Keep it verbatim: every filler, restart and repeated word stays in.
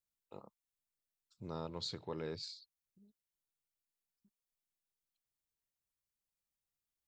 Ah, nada, no sé cuál es.